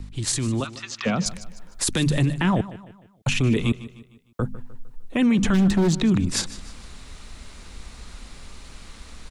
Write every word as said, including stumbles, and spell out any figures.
He soon left his desk, spent an hour washing the ink, and returned to his duties.